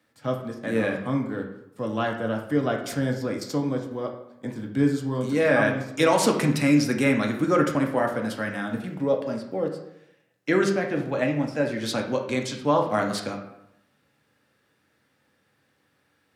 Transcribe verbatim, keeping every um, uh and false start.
toughness and yeah. a hunger for life that I feel like translates so much well into the business world. Yeah, it also contains the game. Like if we go to twenty-four hour fitness right now, and if you grew up playing sports, irrespective of what anyone says, you're just like, what, games to twelve? All right, let's go.